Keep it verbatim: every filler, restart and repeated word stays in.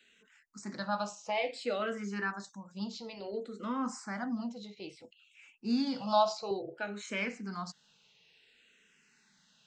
Você gravava sete horas e gerava, tipo, vinte minutos. Nossa, era muito difícil. E o nosso, o carro-chefe do nosso